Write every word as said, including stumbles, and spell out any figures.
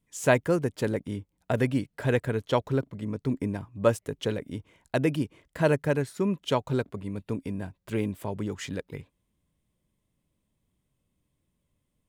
ꯁꯥꯏꯀꯜꯗ ꯆꯠꯂꯛꯏ ꯑꯗꯒꯤ ꯈꯔ ꯈꯔ ꯆꯥꯎꯈꯠꯂꯛꯄꯒꯤ ꯃꯇꯨꯡ ꯏꯟꯅ ꯕꯁꯇ ꯆꯠꯂꯛꯏ ꯑꯗꯒꯤ ꯈꯔ ꯈꯔ ꯁꯨꯝ ꯆꯥꯎꯈꯠꯂꯛꯄꯒꯤ ꯃꯇꯨꯡ ꯏꯟꯅ ꯇ꯭ꯔꯦꯟ ꯐꯥꯎꯕ ꯌꯧꯁꯤꯜꯂꯛꯂꯦ꯫